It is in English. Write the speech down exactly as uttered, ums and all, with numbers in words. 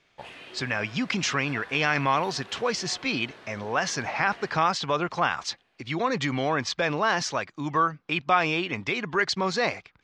So now you can train your A I models at twice the speed and less than half the cost of other clouds. If you want to do more and spend less like Uber, eight by eight, and Databricks Mosaic,